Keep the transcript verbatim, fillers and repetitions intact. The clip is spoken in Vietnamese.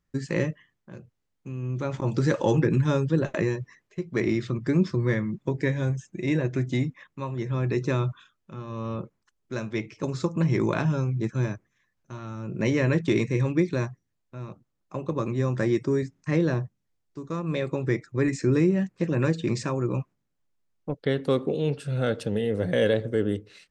tôi sẽ ờ, ừm, văn phòng tôi sẽ ổn định hơn, với lại ờ, thiết bị phần cứng phần mềm ok hơn. Ý là tôi chỉ mong vậy thôi, để cho ờ, làm việc cái công suất nó hiệu quả hơn vậy thôi à. Ờ, nãy giờ nói chuyện thì không biết là ờ, ông có bận gì không, tại vì tôi thấy là tôi có mail công việc phải đi xử lý á, chắc là nói chuyện sau được không? Ok, tôi cũng chu- chuẩn bị về đây bởi vì